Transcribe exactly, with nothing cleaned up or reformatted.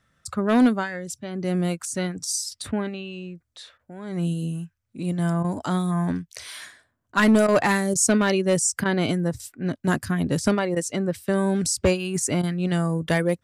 coronavirus pandemic since twenty twenty, you know. Um, I know as somebody that's kind of in the, not kind of, somebody that's in the film space and, you know, direct